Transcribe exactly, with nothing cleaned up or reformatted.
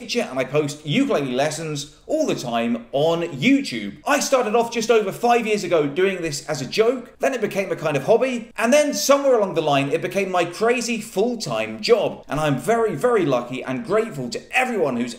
and I post ukulele lessons all the time on YouTube. I started off just over five years ago doing this as a joke, then it became a kind of hobby, and then somewhere along the line it became my crazy full-time job. And I'm very, very lucky and grateful to everyone who's